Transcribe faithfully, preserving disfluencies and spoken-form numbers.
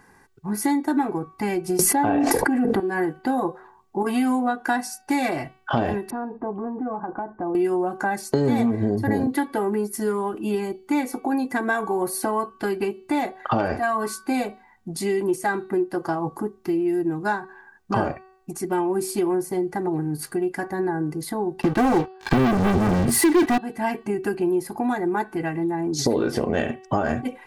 温泉卵って実際にはい。作るとなると、お湯を沸かして、あの、はい。ちゃんと分量を測ったお湯を沸かしうん、て、うん、うん、うん。それにちょっとお水を入れて、そこに卵をそーっと入れて、はい。蓋をしてじゅうに、さんぷんとか置くっていうのが、まあ、はい。一番美味しい温泉卵の作り方なんでしょうけど、うん、うん、うん。すぐ食べたいっていう時にそこまで待ってられないんですそうですよね。よね。はい。で、